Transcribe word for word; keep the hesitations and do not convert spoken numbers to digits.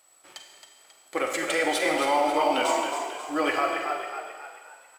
Put a few tablespoons of olive oil in this really hot